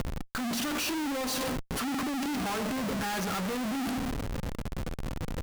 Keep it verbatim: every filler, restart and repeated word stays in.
Construction was frequently halted as available